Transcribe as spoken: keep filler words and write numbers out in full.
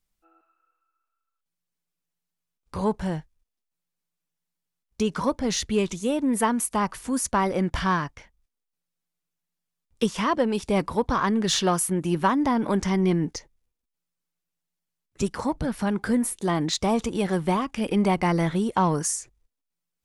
Gruppe. Die Gruppe spielt jeden Samstag Fußball im Park. Ich habe mich der Gruppe angeschlossen, die Wandern unternimmt. Die Gruppe von Künstlern stellte ihre Werke in der Galerie aus.